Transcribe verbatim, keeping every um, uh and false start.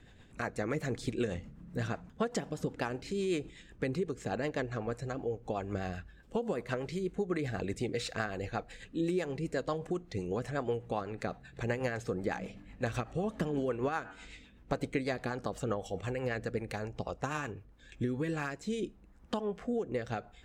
อาจจะไม่ทันคิดเลยนะครับเพราะจากประสบการณ์ที่เป็นที่ปรึกษาด้านการทำวัฒนธรรมองค์กรมาเพราะบ่อยครั้งที่ผู้บริหารหรือทีม เอช อาร์ นะครับเลี่ยงที่จะต้องพูดถึงวัฒนธรรมองค์กรกับพนักงานส่วนใหญ่นะครับเพราะว่ากังวลว่าปฏิกิริยาการตอบสนองของพนักงานจะเป็นการต่อต้านหรือเวลาที่ต้องพูดเนี่ยครับ